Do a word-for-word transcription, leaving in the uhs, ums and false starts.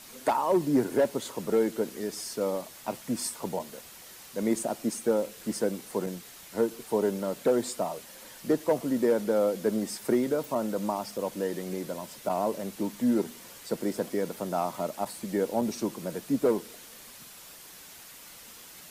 taal die rappers gebruiken is uh, artiestgebonden. De meeste artiesten kiezen voor hun, voor hun uh, thuistaal. Dit concludeerde Denise Vrede van de masteropleiding Nederlandse Taal en Cultuur. Ze presenteerde vandaag haar afstudeeronderzoek met de titel